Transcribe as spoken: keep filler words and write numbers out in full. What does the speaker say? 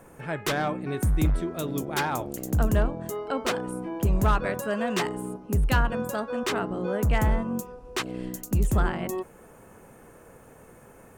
I bow in its theme to a luau. Oh no, oh bless, King Robert's in a mess. He's got himself in trouble again. You slide